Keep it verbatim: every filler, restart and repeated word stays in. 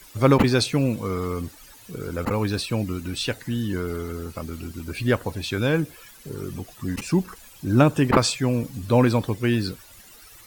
valorisation, euh, euh, la valorisation de, de circuits, euh, enfin de, de, de filières professionnelles, euh, beaucoup plus souple, l'intégration dans les entreprises